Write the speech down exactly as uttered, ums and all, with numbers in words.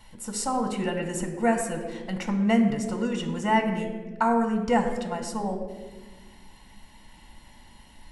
of solitude under this aggressive and tremendous delusion was agony, hourly death to my soul.